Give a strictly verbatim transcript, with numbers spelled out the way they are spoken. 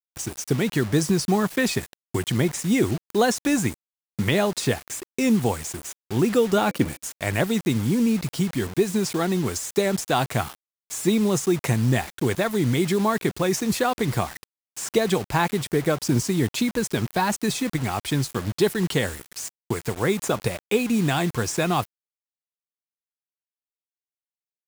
to make your business more efficient, which makes you less busy. Mail checks, invoices, legal documents, and everything you need to keep your business running with Stamps dot com. Seamlessly connect with every major marketplace and shopping cart. Schedule package pickups and see your cheapest and fastest shipping options from different carriers, with the rates up to eighty-nine percent off